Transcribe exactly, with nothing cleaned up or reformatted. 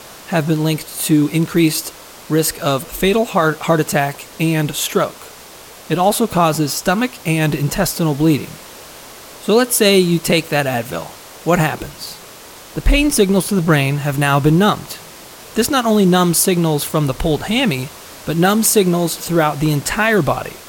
have been linked to increased risk of fatal heart, heart attack and stroke. It also causes stomach and intestinal bleeding. So let's say you take that Advil. What happens? The pain signals to the brain have now been numbed. This not only numbs signals from the pulled hammy, but numbs signals throughout the entire body,